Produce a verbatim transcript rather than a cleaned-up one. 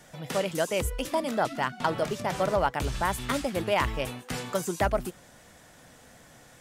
Los mejores lotes están en Docta, Autopista Córdoba Carlos Paz, antes del peaje. Consulta por fin.